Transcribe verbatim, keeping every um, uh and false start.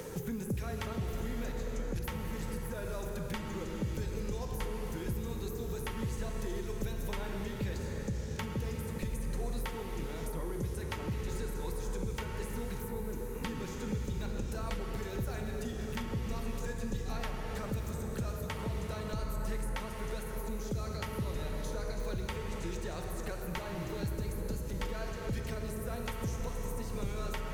Du findest kein anderes Rematch. Jetzt rufe ich die Zeile auf die Beat-Rap. Bin in Option gewesen und das sowas wie ich hab die Eloquenz von einem Mietcash. Du denkst, du kriegst die Todeswunden. Sorry mit der Kranke, ich ist raus, die Stimme wird nicht so gezwungen. Lieber Stimme wie nach einer Dame, als eine, die liebt nach dem Tritt in die Eier. Kannst einfach so klar zu kommen, dein Arzttext passt mir besser zum Schlaganfall. Schlaganfall, den krieg ich durch die achtzig Katzen deinen Voice. Denkst du, das klingt geil? Wie kann es sein, dass du Spaß nicht mal hörst?